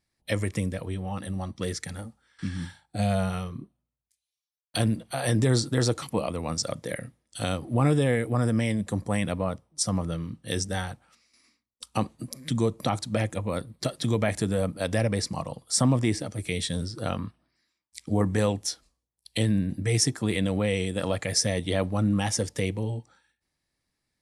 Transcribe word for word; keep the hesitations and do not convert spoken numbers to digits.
everything that we want in one place, kind of. Mm-hmm. Um, and and there's there's a couple other ones out there. Uh, one of their one of the main complaint about some of them is that um, to go talk to back about to go back to the uh, database model. Some of these applications um, were built in basically in a way that, like I said, you have one massive table,